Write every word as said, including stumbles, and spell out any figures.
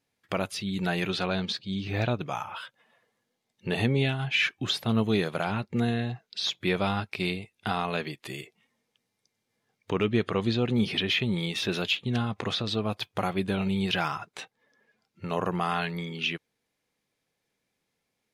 prací na jeruzalémských hradbách. Nehemiáš ustanovuje vrátné, zpěváky a levity. Po době provizorních řešení se začíná prosazovat pravidelný řád, normální život.